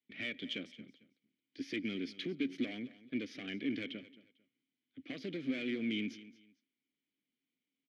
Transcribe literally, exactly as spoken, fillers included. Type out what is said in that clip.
head adjustment. The signal is two bits long and a signed integer. A positive value means